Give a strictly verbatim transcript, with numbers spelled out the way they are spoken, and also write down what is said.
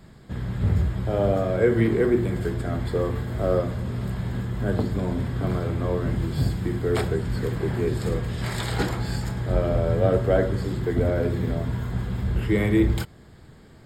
Uh, every everything took time, so uh, not just gonna come out of nowhere and just be perfect. So forget. So uh, a lot of practices, the guys, you know, created.